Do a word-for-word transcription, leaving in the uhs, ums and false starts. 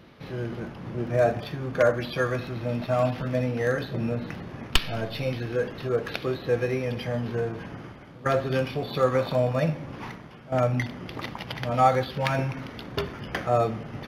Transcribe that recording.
We've had two garbage services in town for many years, and this uh, changes it to exclusivity in terms of residential service only. Um, on August first of